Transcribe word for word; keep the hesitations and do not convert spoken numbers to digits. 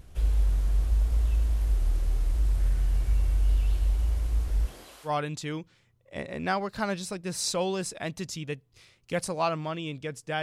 brought into, and now we're kind of just like this soulless entity that gets a lot of money and gets debt